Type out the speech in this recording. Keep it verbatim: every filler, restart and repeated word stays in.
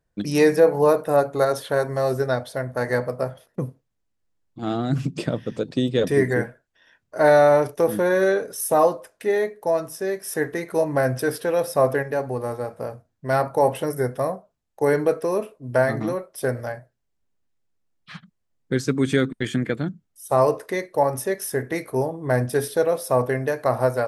ये जब हुआ था क्लास, शायद मैं उस दिन एब्सेंट था, क्या पता। हाँ क्या पता, ठीक है ठीक है। पूछो। अ, तो हम्म, फिर साउथ के कौन से एक सिटी को मैनचेस्टर ऑफ साउथ इंडिया बोला जाता है? मैं आपको ऑप्शंस देता हूँ। कोयम्बतूर, हाँ हाँ, बैंगलोर, चेन्नई। फिर से पूछिए, क्वेश्चन क्या था? साउथ के कौन से एक सिटी को मैनचेस्टर ऑफ साउथ इंडिया कहा